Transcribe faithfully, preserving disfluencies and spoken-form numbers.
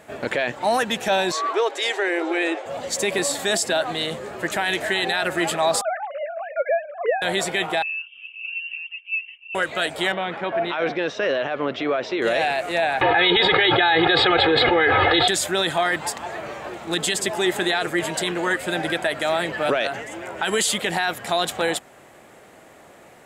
Okay. Only because Will Deaver would stick his fist at me for trying to create an out-of-region all-star. No, he's a good guy. But Guillermo and Copanico. I was gonna say that happened with G Y C, right? Yeah, yeah. I mean, he's a great guy. He does so much for the sport. It's just really hard, logistically, for the out-of-region team to work for them to get that going. But right. uh, I wish you could have college players.